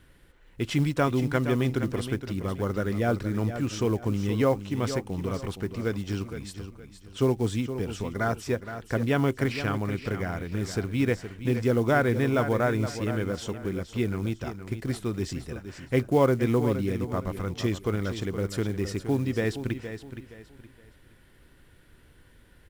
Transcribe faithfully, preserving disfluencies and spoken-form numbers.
E ci invita ad un cambiamento di prospettiva, a guardare gli altri non più solo con i miei occhi, ma secondo la prospettiva di Gesù Cristo. Solo così, per sua grazia, cambiamo e cresciamo nel pregare, nel servire, nel dialogare e nel lavorare insieme verso quella piena unità che Cristo desidera. È il cuore dell'omelia di Papa Francesco nella celebrazione dei secondi vespri